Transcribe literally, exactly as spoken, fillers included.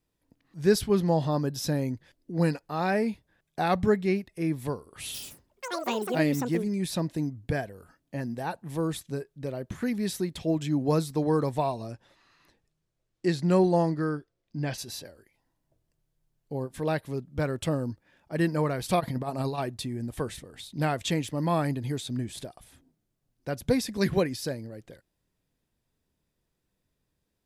This was Muhammad saying, when I abrogate a verse, I am giving, I am you, giving you something better. And that verse that, that I previously told you was the word of Allah is no longer necessary. Or for lack of a better term, I didn't know what I was talking about and I lied to you in the first verse. Now I've changed my mind and here's some new stuff. That's basically what he's saying right there.